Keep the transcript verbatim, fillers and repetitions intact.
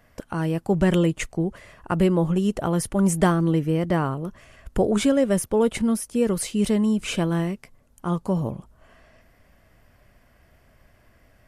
a jako berličku, aby mohli jít alespoň zdánlivě dál, použili ve společnosti rozšířený všelék alkohol.